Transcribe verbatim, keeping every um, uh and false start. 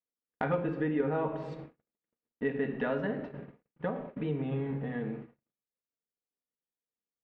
I hope this video helps. If it doesn't, don't be mean and